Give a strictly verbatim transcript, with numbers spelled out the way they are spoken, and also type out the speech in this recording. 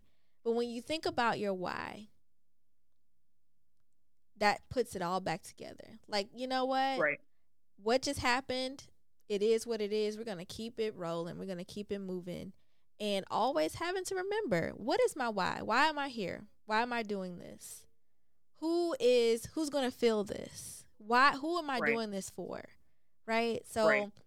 But when you think about your why, that puts it all back together. Like, you know what? Right. What just happened? It is what it is. We're going to keep it rolling. We're going to keep it moving. And always having to remember, what is my why? Why am I here? Why am I doing this? Who is, who's going to feel this? Why, who am I right. doing this for? Right? So right.